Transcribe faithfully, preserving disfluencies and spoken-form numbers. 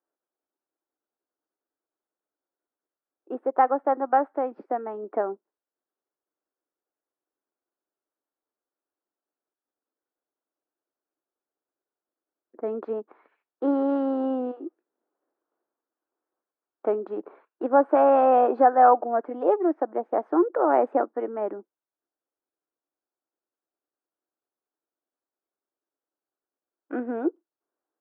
E você tá gostando bastante também, então? Entendi. E entendi. E você já leu algum outro livro sobre esse assunto ou esse é o primeiro? Uhum.